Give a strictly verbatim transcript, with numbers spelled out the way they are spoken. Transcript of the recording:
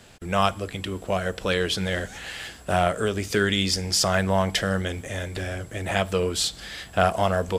Not looking to acquire players in their uh, early thirties and sign long term and and uh, and have those uh, on our books.